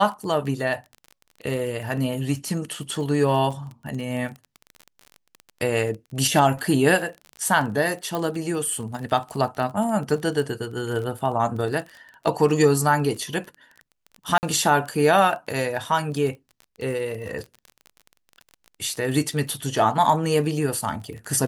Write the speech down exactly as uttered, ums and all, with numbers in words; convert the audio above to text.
akla bile e, hani ritim tutuluyor. Hani e, bir şarkıyı sen de çalabiliyorsun. Hani bak kulaktan aa, da da da da da da da falan böyle akoru gözden geçirip hangi şarkıya e, hangi e, işte ritmi tutacağını anlayabiliyor sanki kısa